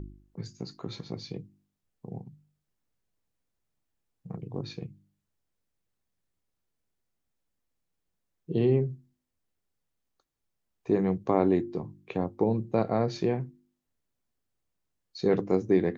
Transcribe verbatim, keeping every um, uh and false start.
estas cosas así, como algo así. Y tiene un palito que apunta hacia ciertas direcciones.